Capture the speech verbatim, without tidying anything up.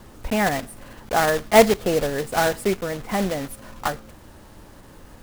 parents, our educators, our superintendents, our